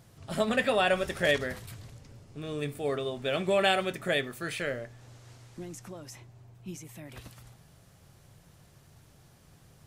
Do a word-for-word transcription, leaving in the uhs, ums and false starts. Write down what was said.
I'm gonna go at him with the Kraber. I'm gonna lean forward a little bit. I'm going at him with the Kraber for sure. Ring's close. Easy thirty.